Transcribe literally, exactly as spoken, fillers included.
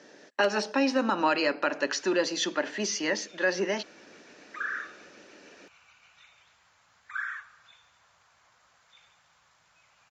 Els espais de memòria per textures i superfícies resideixen